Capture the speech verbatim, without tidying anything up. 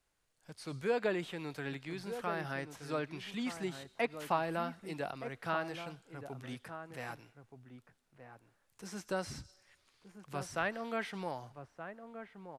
Zur bürgerlichen und religiösen Freiheit sollten schließlich Eckpfeiler in der amerikanischen Republik werden. Das ist das, was sein Engagement